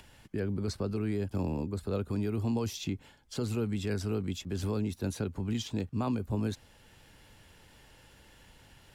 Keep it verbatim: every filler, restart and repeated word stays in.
jakby gospodaruje tą gospodarką nieruchomości, co zrobić, jak zrobić, by zwolnić ten cel publiczny. Mamy pomysł.